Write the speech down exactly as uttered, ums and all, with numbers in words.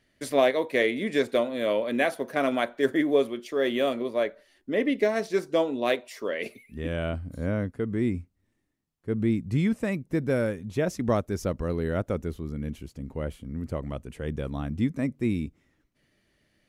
It's like, okay, you just don't, you know, and that's what kind of my theory was with Trae Young. It was like, maybe guys just don't like Trae. Yeah, yeah, it could be. Could be. Do you think that the Jesse brought this up earlier? I thought this was an interesting question. We're talking about the trade deadline. Do you think the